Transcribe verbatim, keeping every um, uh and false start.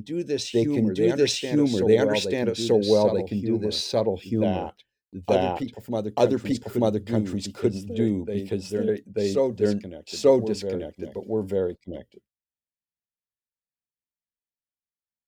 do this they humor. Can do they this humor. So they understand well. it so well. They can do this subtle humor that, that other people from other countries, other people from other countries couldn't do because they're, they're, they, so disconnected. So but disconnected, but we're very connected.